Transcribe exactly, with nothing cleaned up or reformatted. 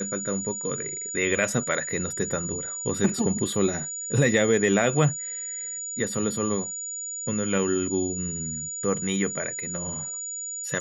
Le falta un poco de, de grasa para que no esté tan dura. O se descompuso la, la llave del agua. Ya solo, solo ponerle algún tornillo para que no